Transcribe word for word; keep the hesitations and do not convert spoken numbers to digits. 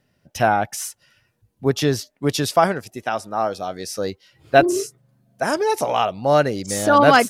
tax, which is which is five hundred fifty thousand dollars. Obviously, that's I mean that's a lot of money, man. So that's, much